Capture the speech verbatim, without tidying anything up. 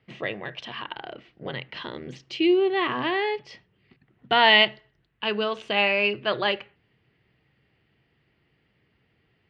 framework to have when it comes to that. But I will say that, like,